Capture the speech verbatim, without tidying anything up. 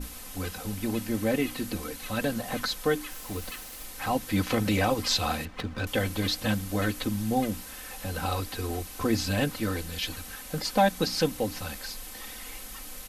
with whom you would be ready to do it. Find an expert who would help you from the outside to better understand where to move and how to present your initiative. And start with simple things.